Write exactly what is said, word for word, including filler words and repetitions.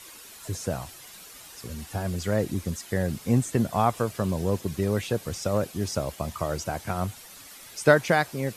to sell. So when the time is right, you can secure an instant offer from a local dealership or sell it yourself on cars dot com. Start tracking your